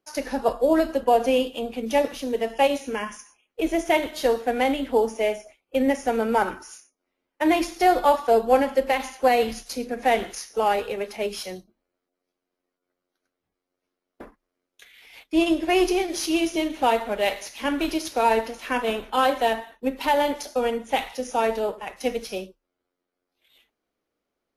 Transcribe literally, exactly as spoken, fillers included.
to cover all of the body in conjunction with a face mask is essential for many horses in the summer months, and they still offer one of the best ways to prevent fly irritation. The ingredients used in fly products can be described as having either repellent or insecticidal activity.